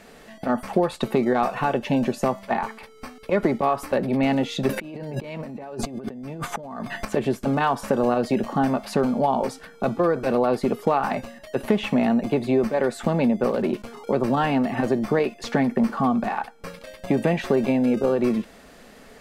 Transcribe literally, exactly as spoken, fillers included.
and are forced to figure out how to change yourself back. Every boss that you manage to defeat in the game endows you with a new form, such as the mouse that allows you to climb up certain walls, a bird that allows you to fly, the fish man that gives you a better swimming ability, or the lion that has a great strength in combat. You eventually gain the ability to